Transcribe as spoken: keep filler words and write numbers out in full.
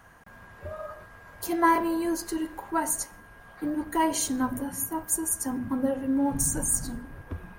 Can I be used to request invocation of the subsystem on the remote system?